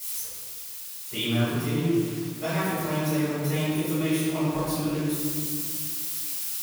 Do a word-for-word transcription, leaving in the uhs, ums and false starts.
The email continued, the hacker claims they have obtained information on approximately